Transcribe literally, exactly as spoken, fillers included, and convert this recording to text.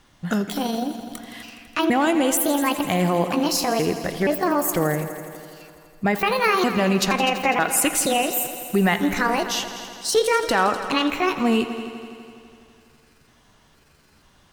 Okay. I know I may seem like an a-hole initially, but here's the whole story. My friend and I have known each other for about six years. We met in college. She dropped out, and I'm currently